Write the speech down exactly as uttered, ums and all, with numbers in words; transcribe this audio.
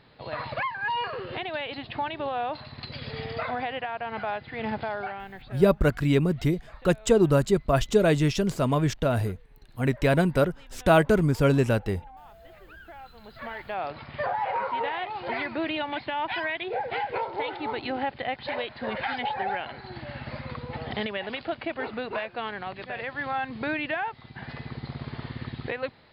Anyway, it is twenty below. We're headed out on about a three and a half hour run or so. या प्रक्रियेमध्ये कच्च्या दुधाचे pasteurisation समाविष्ट आहे आणि त्यानंतर स्टार्टर मिसळले जाते. Anyway, let me put Kipper's boot back on and I'll get that everyone bootied up. They look